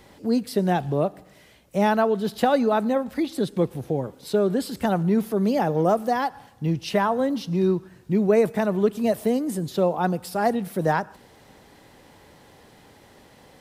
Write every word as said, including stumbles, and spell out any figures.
weeks in that book. And I will just tell you, I've never preached this book before. So this is kind of new for me. I love that. New challenge, new, new way of kind of looking at things. And so I'm excited for that.